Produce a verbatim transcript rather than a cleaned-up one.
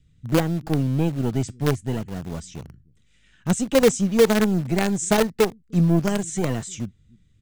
blanco y negro después de la graduación. Así que decidió dar un gran salto y mudarse a la ciudad